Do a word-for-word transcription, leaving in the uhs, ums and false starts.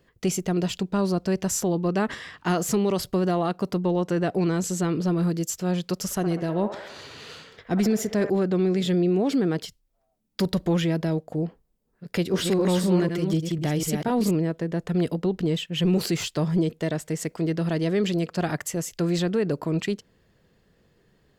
ty si tam dáš tú pauzu a to je tá sloboda. A som mu rozpovedala, ako to bolo teda u nás za, za môjho detstva, že toto sa nedalo. Aby sme si to aj uvedomili, že my môžeme mať túto požiadavku. Keď už sú rozumné tie deti, daj si pauzu. Mňa teda tam neoblbneš, že musíš to hneď teraz tej sekunde dohrať. Ja viem, že niektorá akcia si to vyžaduje dokončiť.